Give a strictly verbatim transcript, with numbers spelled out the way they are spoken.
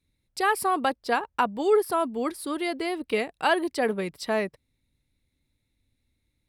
बच्चासँ बच्चा आ बूढ़ सँ बूढ़ सूर्यदेव के अर्घ्य चढ़बैत छथि।